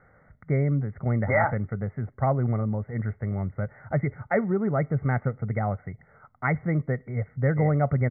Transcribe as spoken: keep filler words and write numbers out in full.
game that's going to happen yeah. for this is probably one of the most interesting ones that I see. I really like this matchup for the Galaxy. I think that if they're going up against